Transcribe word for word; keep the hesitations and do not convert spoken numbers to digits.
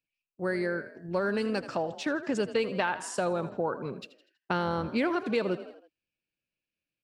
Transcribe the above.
where you're learning the culture, because I think that's so important. Um, you don't have to be able to